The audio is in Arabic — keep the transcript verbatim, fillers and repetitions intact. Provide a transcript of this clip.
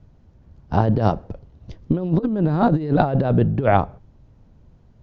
آداب. من ضمن هذه الآداب الدعاء.